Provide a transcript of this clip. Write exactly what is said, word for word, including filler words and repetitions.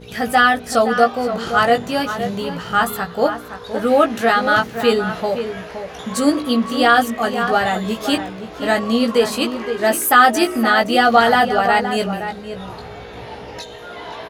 दुई हजार चौधको भारतीय हिन्दी भाषाको रोड ड्रामा फिल्म हो जुन इम्तियाज अलीद्वारा लिखित र निर्देशित र साजिद नादियावालाद्वारा निर्मित।